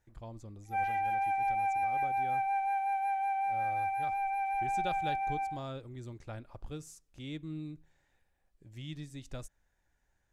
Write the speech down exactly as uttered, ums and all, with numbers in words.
Raum, sondern das ist ja wahrscheinlich relativ international bei dir. Äh, ja, willst du da vielleicht kurz mal irgendwie so einen kleinen Abriss geben, wie die sich das